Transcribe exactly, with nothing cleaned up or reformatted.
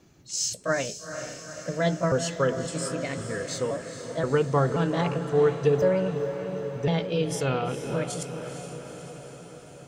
Sprite. The red bar is Sprite, which you see down here. So that red bar going back and forth, dithering, that is uh, which is